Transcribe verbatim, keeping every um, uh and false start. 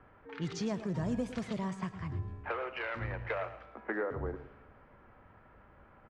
一躍大ベストセラー作家に。Hello, Jeremy. I've got to figure out a way to